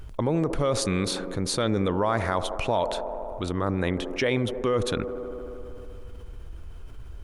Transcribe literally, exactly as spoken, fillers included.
Among the persons concerned in the Rye House plot was a man named James Burton.